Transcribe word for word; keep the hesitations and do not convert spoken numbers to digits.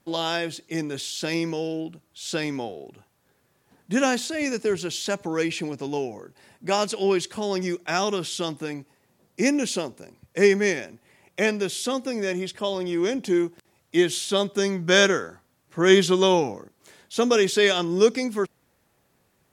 lives in the same old, same old. Did I say that there's a separation with the Lord? God's always calling you out of something into something. Amen. And the something that He's calling you into is something better. Praise the Lord. Somebody say, I'm looking for